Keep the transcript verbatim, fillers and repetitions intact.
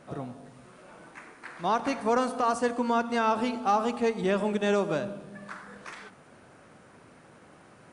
ապրում։ Մարդիկ, որոնց տասներկու մատնի աղիքը եղունգներով է։